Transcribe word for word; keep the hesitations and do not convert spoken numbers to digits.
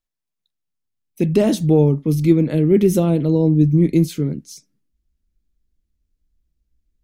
The dashboard was given a redesign along with new instruments.